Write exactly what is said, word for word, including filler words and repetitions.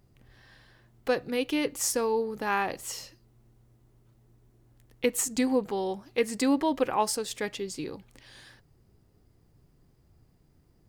but make it so that it's doable. It's doable, but also stretches you.